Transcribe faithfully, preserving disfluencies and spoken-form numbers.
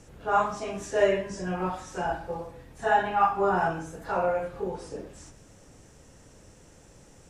planting stones in a rough circle, turning up worms the colour of corsets.